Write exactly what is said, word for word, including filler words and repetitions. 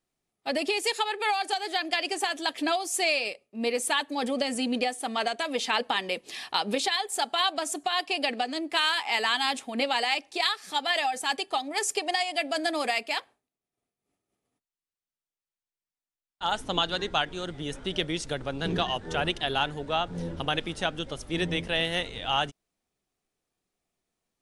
और देखिए इसी खबर पर और ज्यादा जानकारी के साथ लखनऊ से मेरे साथ मौजूद है जी मीडिया संवाददाता विशाल पांडे। विशाल, सपा बसपा के गठबंधन का ऐलान आज होने वाला है, क्या खबर है और साथ ही कांग्रेस के बिना यह गठबंधन हो रहा है क्या? आज समाजवादी पार्टी और बीएसपी के बीच गठबंधन का औपचारिक ऐलान होगा। हमारे पीछे आप जो तस्वीरें देख रहे हैं, आज